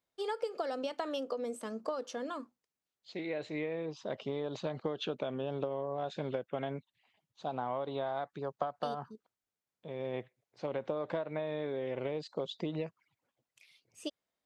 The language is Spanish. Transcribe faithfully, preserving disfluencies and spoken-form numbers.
Imagino que en Colombia también comen sancocho, ¿no? Sí, así es. Aquí el sancocho también lo hacen, le ponen zanahoria, apio, papa, Sí. eh, sobre todo carne de res, costilla. Sí.